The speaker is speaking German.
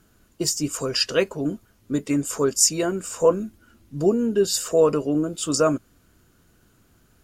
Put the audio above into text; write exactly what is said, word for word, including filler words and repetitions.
ist die Vollstreckung mit dem Vollziehen von Bundesforderungen zusammen.